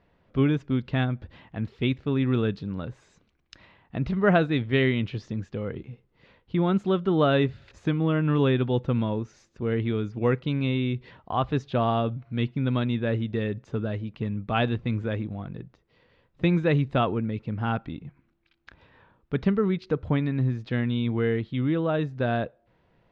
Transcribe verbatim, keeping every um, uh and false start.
Buddhist Boot Camp, and Faithfully Religionless. And Timber has a very interesting story. He once lived a life similar and relatable to most, where he was working a office job, making the money that he did so that he can buy the things that he wanted, things that he thought would make him happy. But Timber reached a point in his journey where he realized that